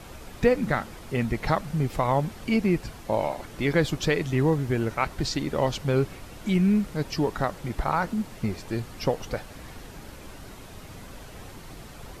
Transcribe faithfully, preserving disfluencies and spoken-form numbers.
Dengang endte kampen i Farum et et, og det resultat lever vi vel ret beset også med inden returkampen i Parken næste torsdag.